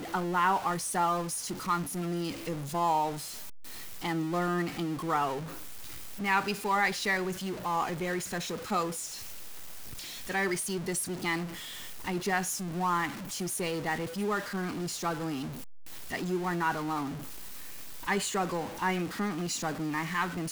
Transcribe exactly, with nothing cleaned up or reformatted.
allow ourselves to constantly evolve and learn and grow. Now, before I share with you all a very special post that I received this weekend, I just want to say that if you are currently struggling, that you are not alone. I struggle. I am currently struggling. I have been